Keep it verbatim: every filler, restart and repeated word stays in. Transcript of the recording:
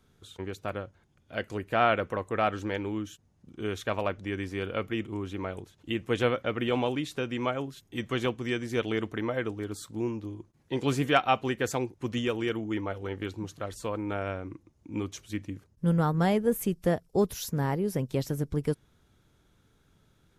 Em vez de estar a, a clicar, a procurar os menus, chegava lá e podia dizer abrir os e-mails. E depois abria uma lista de e-mails e depois ele podia dizer ler o primeiro, ler o segundo. Inclusive a aplicação podia ler o e-mail em vez de mostrar só na, no dispositivo. Nuno Almeida cita outros cenários em que estas aplicações